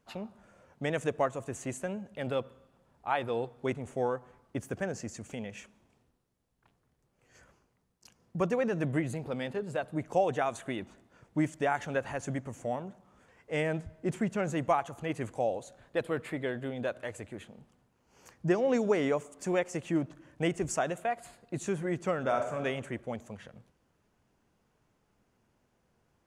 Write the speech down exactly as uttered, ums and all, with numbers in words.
many of the parts of the system end up idle, waiting for its dependencies to finish. But the way that the bridge is implemented is that we call JavaScript with the action that has to be performed, and it returns a batch of native calls that were triggered during that execution. The only way of, to execute native side effects is to return that from the entry point function.